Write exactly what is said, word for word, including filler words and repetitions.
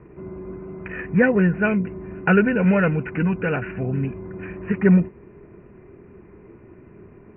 Yawe nzambe alobi na mwana mutu ke nota la fourmi c'est que